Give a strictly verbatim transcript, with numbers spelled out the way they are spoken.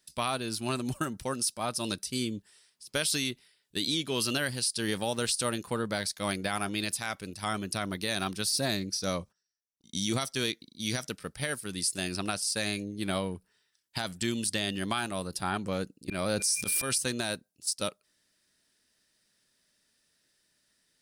spot is one of the more important spots on the team, especially the Eagles and their history of all their starting quarterbacks going down. I mean, it's happened time and time again. I'm just saying. So you have to you have to prepare for these things. I'm not saying, you know, have doomsday in your mind all the time, but, you know, that's the first thing that stuck.